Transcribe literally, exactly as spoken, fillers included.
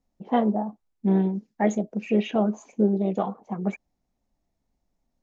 米饭的，嗯，而且不是寿司这种，想不出